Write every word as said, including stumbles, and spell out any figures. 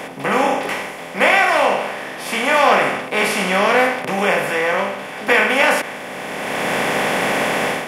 blu, nero. Signori e signore, due a zero per mia